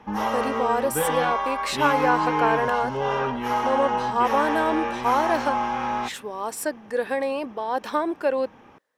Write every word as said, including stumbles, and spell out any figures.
परिवारस्य अपेक्षायाः कारणात् मम भावानां भारः श्वासग्रहणे बाधां करोति।